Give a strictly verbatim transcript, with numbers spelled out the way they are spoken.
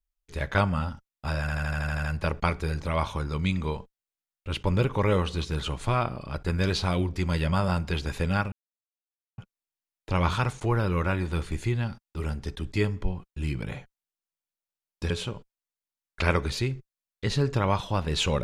a cama, adelantar parte del trabajo del domingo, responder correos desde el sofá, atender esa última llamada antes de cenar, trabajar fuera del horario de oficina durante tu tiempo libre. ¿De eso? Claro que sí, es el trabajo a deshora.